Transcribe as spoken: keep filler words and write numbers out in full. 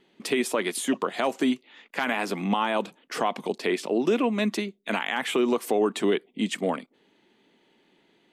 tastes like it's super healthy, kind of has a mild tropical taste, a little minty, and I actually look forward to it each morning.